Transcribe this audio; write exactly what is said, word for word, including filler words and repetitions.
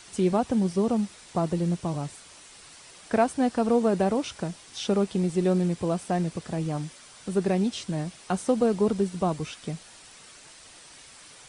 витиеватым узором падали на палас. Красная ковровая дорожка с широкими зелеными полосами по краям. Заграничная, особая гордость бабушки.